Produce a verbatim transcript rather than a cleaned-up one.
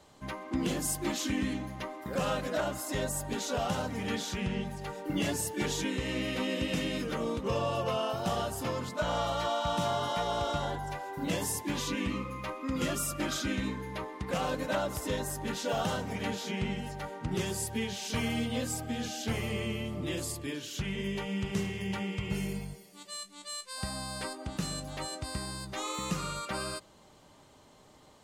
Не спеши, когда все спешат грешить, не спеши другого осуждать. Не спеши, не спеши, когда все спешат грешить, не спеши, не спеши, не спеши.